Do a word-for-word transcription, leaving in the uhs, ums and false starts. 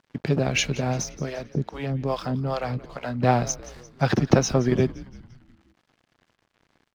پدر شده است باید بگویم واقعا ناراحت کننده است وقتی تصاویر